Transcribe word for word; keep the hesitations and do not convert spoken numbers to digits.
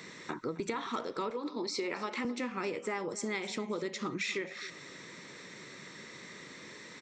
两个比较好的高中同学，然后他们正好也在我现在生活的城市。